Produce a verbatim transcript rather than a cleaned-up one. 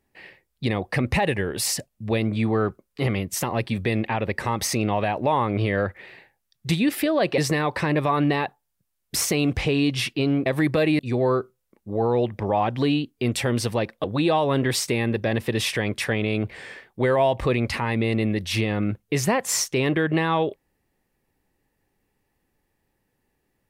you know, competitors when you were, I mean, it's not like you've been out of the comp scene all that long here. Do you feel like is now kind of on that same page in everybody, your world broadly, in terms of like, we all understand the benefit of strength training. We're all putting time in in the gym. Is that standard now?